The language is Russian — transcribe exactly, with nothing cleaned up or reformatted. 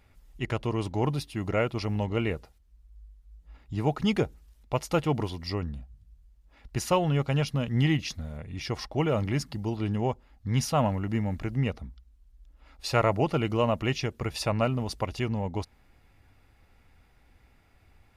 и которую с гордостью играют уже много лет. Его книга под стать образу Джонни. Писал он ее, конечно, не лично, еще в школе английский был для него не самым любимым предметом. Вся работа легла на плечи профессионального спортивного гос...